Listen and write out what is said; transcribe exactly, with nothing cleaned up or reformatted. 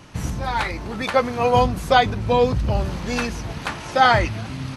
Side. We'll be coming alongside the boat on this side.